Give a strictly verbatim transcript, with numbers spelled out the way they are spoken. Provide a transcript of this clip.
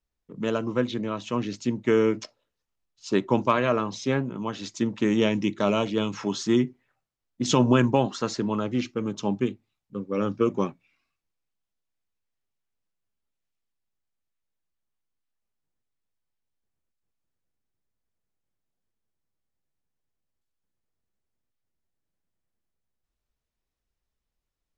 Mais la nouvelle génération, j'estime que c'est comparé à l'ancienne. Moi, j'estime qu'il y a un décalage, il y a un fossé. Ils sont moins bons. Ça, c'est mon avis. Je peux me tromper. Donc, voilà un peu, quoi.